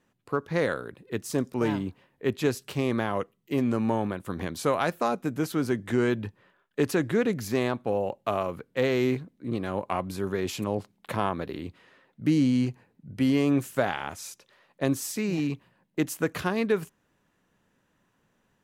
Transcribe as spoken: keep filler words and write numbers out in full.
prepared. It simply, yeah. it just came out in the moment from him. So I thought that this was a good, it's a good example of A, you know, observational comedy, B, being fast, and C, yeah. it's the kind of